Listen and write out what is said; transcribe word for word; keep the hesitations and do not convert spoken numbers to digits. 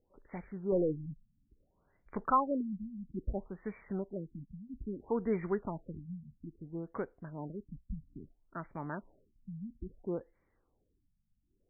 sa physiologie. Il faut carrément dire que les processus chimiques dans son corps, puis il faut déjouer son cerveau. Il faut dire, écoute, Marie-André, c'est difficile en ce moment, parce que